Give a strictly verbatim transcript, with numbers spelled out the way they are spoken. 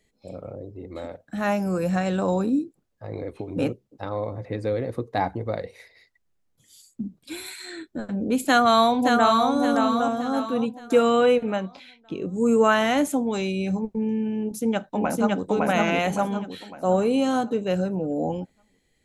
Trời, gì mà Hai người hai lối. hai người phụ nữ, Mẹ sao thế giới lại phức tạp như vậy? biết sao không, hôm đó hôm đó tôi đi chơi mà kiểu vui quá, xong rồi hôm sinh nhật con bạn sinh thân nhật của con tôi bạn thân của mà, tôi xong mà tối ờ, tôi về hơi muộn,